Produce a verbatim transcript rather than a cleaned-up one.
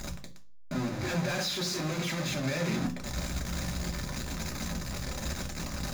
And that's just the nature of humanity.